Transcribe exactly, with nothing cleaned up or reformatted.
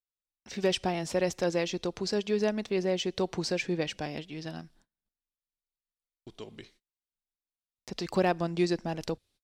füves pályán szerezte az első top húszas győzelmét, vagy az első top húszas füves pályás győzelem? Utóbbi. Tehát, hogy korábban győzött már a top